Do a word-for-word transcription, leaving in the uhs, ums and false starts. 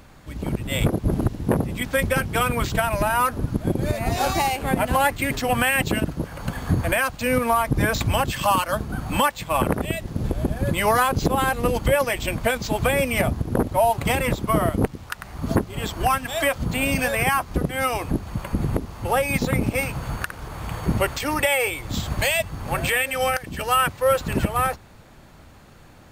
with you today. Did you think that gun was kind of loud? Okay. I'd like you to imagine an afternoon like this, much hotter, much hotter. And you were outside a little village in Pennsylvania called Gettysburg. It is one fifteen in the afternoon, blazing heat. For two days, on January, July first and July